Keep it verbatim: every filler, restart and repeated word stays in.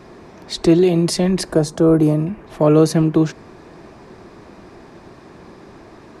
Still, Innocent's custodian follows him to